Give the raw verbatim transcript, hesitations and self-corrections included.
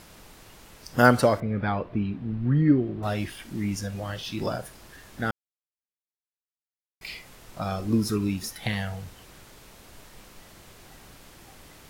I'm talking about the real life reason why she left. Not uh, loser leaves town.